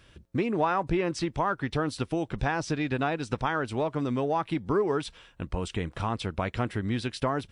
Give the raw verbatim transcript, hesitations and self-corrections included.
Meanwhile, P N C Park returns to full capacity tonight as the Pirates welcome the Milwaukee Brewers and post-game concert by country music stars